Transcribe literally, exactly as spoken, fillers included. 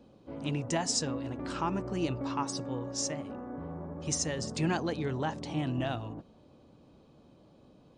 And he does so in a comically impossible saying. He says, "Do not let your left hand know